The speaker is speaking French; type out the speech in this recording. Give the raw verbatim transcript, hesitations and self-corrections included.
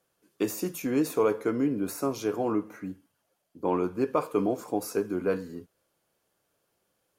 est situé sur la commune de Saint-Gérand-le-Puy, dans le département français de l'Allier.